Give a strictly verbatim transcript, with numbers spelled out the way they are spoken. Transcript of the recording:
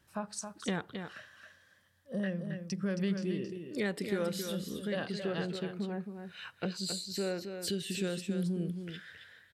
Fuck sucks. Ja, ja. Øhm, det kunne jeg det virkelig... virkelig ja, det gjorde ja, også, også rigtig stort indtryk på mig. Og så, så, så, så synes jeg også, at hun... hun